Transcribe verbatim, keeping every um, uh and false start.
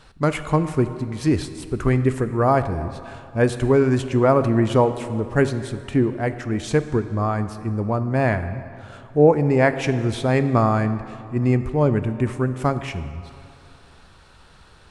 Much conflict exists between different writers as to whether this duality results from the presence of two actually separate minds in the one man, or in the action of the same mind in the employment of different functions.